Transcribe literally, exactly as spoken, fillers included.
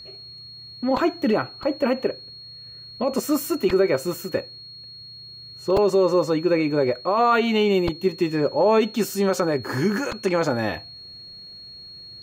もう入ってるやん。入ってる入ってる。あとスッスっていくだけや、スッスって。そうそうそうそう、いくだけいくだけ。ああ、いいねいいねいいね、いってるいってるいってる。ああ、一気に進みましたね。ぐぐっときましたね。